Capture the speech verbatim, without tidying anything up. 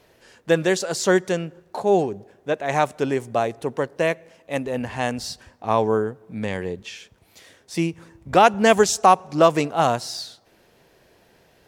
then there's a certain code that I have to live by to protect and enhance our marriage. See, God never stopped loving us